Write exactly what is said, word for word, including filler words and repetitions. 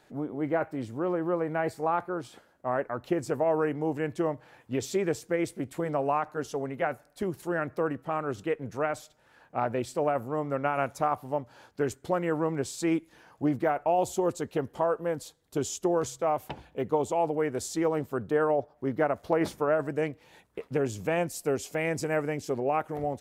We, we got these really, really nice lockers. All right, our kids have already moved into them. You see the space between the lockers, so when you got two three hundred thirty pounders getting dressed, uh, they still have room. They're not on top of them. There's plenty of room to seat. We've got all sorts of compartments to store stuff. It goes all the way to the ceiling for Daryl. We've got a place for everything. There's vents, there's fans and everything, so the locker room won't